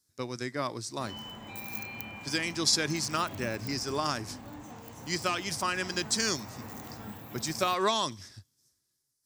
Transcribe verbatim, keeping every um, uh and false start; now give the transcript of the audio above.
But what they got was life. Because the angel said, he's not dead, he is alive. You thought you'd find him in the tomb, but you thought wrong.